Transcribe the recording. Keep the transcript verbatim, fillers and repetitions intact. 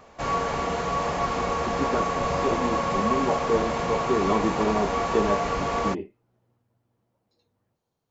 C'était un coup sérieux et non mortel qui portait l'indépendance du Kanak exprimé.